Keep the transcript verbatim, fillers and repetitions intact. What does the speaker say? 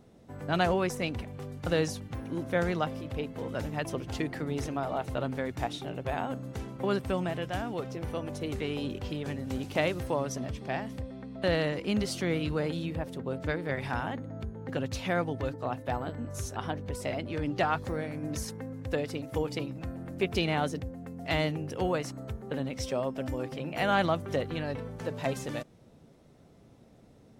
And I always think of those very lucky people that have had sort of two careers in my life that I'm very passionate about. I was a film editor, worked in film and T V here and in the U K before I was a naturopath. The industry where you have to work very, very hard. You've got a terrible work-life balance, one hundred percent. You're in dark rooms, thirteen, fourteen, fifteen hours a day, and always for the next job and working. And I loved it, you know, the pace of it.